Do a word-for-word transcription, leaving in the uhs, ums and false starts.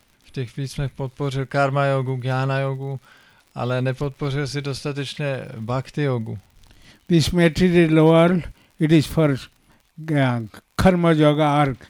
v těch písmech podpořil karma jogu, jnana jogu, ale nepodpořil si dostatečně bhakti jogu. This material world, it is for uh, karma yoga or